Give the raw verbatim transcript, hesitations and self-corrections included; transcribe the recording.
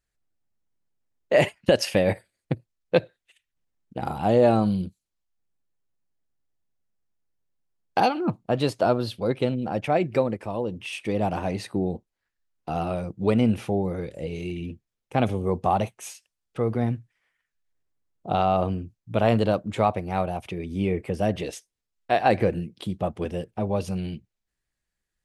That's fair. No, I um I don't know. I just I was working. I tried going to college straight out of high school. Uh went in for a kind of a robotics program. Um, but I ended up dropping out after a year because I just I, I couldn't keep up with it. I wasn't